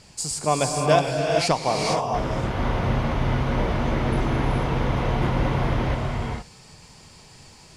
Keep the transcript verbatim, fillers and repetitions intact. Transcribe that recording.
istiqamətində iş aparılır.